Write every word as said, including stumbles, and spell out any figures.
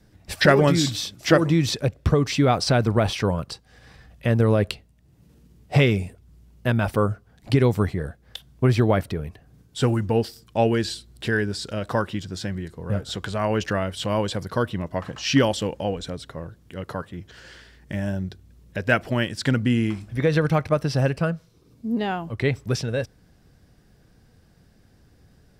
Four dudes, four dudes approach you outside the restaurant and they're like, hey, M F er, get over here. What is your wife doing? So we both always carry this uh, car key to the same vehicle, right? Yeah. So because I always drive, so I always have the car key in my pocket. She also always has a car, uh, car key. And at that point, it's going to be... Have you guys ever talked about this ahead of time? No. Okay, listen to this.